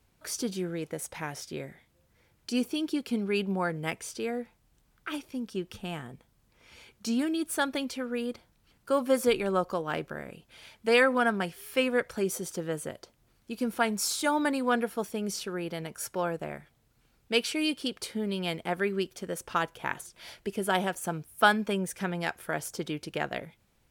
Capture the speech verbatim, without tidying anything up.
books did you read this past year? Do you think you can read more next year? I think you can. Do you need something to read? Go visit your local library. They are one of my favorite places to visit. You can find so many wonderful things to read and explore there. Make sure you keep tuning in every week to this podcast because I have some fun things coming up for us to do together.